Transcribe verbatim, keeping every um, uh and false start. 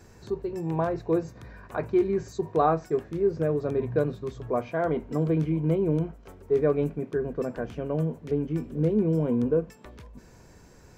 Isso tem mais coisas. Aqueles suplás que eu fiz, né, os americanos do Supla Charme, não vendi nenhum. Teve alguém que me perguntou na caixinha, eu não vendi nenhum ainda.